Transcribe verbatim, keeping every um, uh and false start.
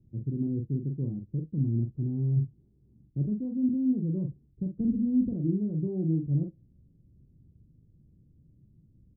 振る舞いをするとこはちょっとマイナスかな。私は全然いいんだけど、客観的に見たらみんながどう思うかな。